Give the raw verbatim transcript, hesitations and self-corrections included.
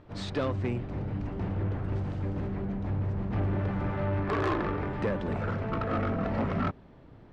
Stealthy. Deadly.